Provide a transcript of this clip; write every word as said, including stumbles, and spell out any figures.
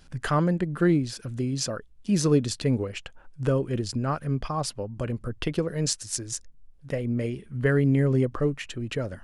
The common degrees of these are easily distinguished, though it is not impossible, but in particular instances they may very nearly approach to each other.